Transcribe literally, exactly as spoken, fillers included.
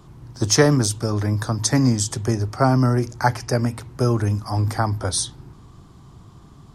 The Chambers Building continues to be the primary academic building on campus.